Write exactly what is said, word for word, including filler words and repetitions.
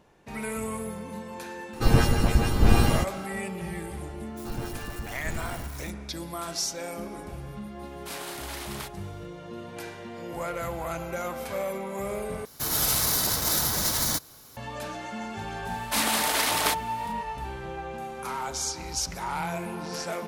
Blue, love me and you, and I think to myself, what a wonderful world. I see skies of